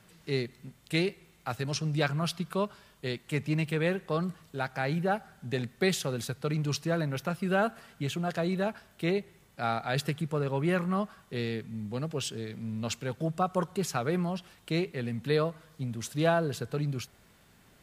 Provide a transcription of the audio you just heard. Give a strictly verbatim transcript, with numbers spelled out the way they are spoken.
eh, que hacemos un diagnóstico eh, que tiene que ver con la caída del peso del sector industrial en nuestra ciudad, y es una caída que a, a este equipo de gobierno eh, bueno, pues, eh, nos preocupa, porque sabemos que el empleo industrial, el sector industrial,